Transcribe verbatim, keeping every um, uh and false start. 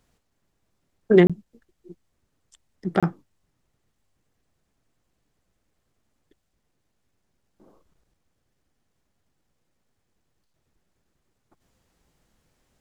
เนี่ยหรือเปล่า